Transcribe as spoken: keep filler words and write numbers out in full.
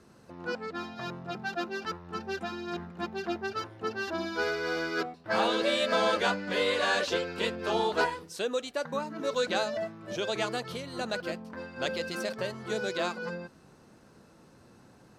Harry, mon gars pélagique est ton verre. Ce maudit tas de bois me regarde. Je regarde inquiet la maquette. Maquette est certaine, Dieu me garde.